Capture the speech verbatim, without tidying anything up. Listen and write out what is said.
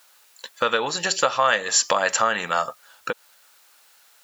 Further, it wasn't just the highest by a tiny amount, but